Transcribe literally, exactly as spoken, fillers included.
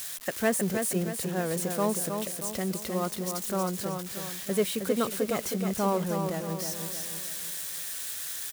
At present it seemed to her as if all subjects tended towards Mister Thornton, as if she could not forget him with all her endeavours.